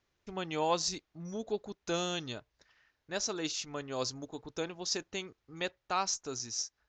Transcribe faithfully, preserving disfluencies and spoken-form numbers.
leishmaniose mucocutânea. Nessa leishmaniose mucocutânea você tem metástases